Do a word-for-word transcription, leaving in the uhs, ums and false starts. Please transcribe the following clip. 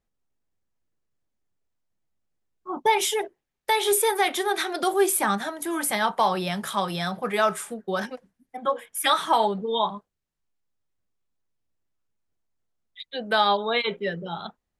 哦，但是但是现在真的他们都会想，他们就是想要保研、考研或者要出国，他们提前都想好多。是的，我也觉得。